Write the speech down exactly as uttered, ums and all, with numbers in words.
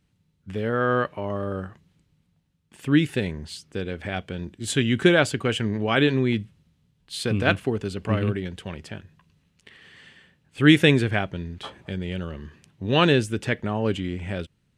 there are three things that have happened. So you could ask the question, why didn't we set mm-hmm. that forth as a priority mm-hmm. in twenty ten? Three things have happened in the interim. One is the technology has